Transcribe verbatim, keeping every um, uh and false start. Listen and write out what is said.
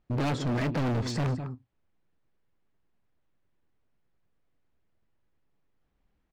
ده سمعتها نفسها.